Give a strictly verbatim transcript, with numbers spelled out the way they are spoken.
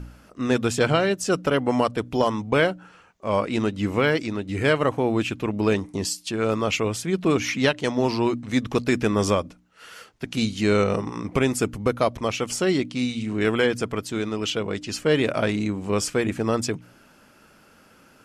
не досягається, треба мати план Б, іноді В, іноді Г, враховуючи турбулентність нашого світу, як я можу відкотити назад. Такий принцип «бекап наше все», який, виявляється, працює не лише в ай ті-сфері, а й в сфері фінансів.